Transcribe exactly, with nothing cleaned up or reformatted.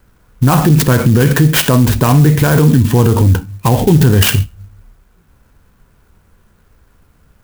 Nach dem Zweiten Weltkrieg stand Damenbekleidung im Vordergrund, auch Unterwäsche.